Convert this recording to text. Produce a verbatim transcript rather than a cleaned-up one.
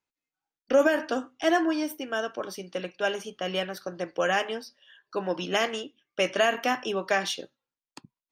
Roberto era muy estimado por los intelectuales italianos contemporáneos como Villani, Petrarca y Boccaccio.